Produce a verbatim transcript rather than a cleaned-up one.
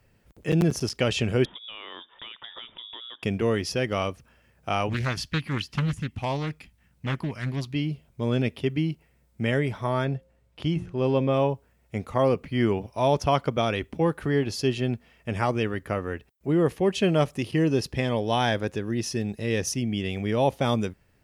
In this discussion hosted by Dori Segov, uh, we have speakers Timothy Pollock, Michael Englesby, Melina Kibbe, Mary Hahn, Keith Lillamo, and Carla Pugh all talk about a poor career decision and how they recovered. We were fortunate enough to hear this panel live at the recent A S C meeting. We all found that